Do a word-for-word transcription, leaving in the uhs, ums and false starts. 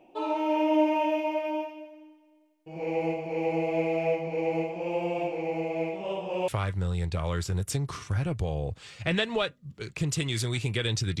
five million dollars, and it's incredible. And then what continues, and we can get into the